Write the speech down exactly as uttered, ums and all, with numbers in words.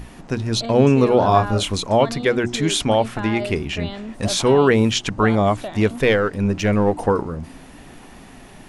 that his Into, own little office was altogether too small for the occasion, and so arranged to bring off the affair in the general courtroom.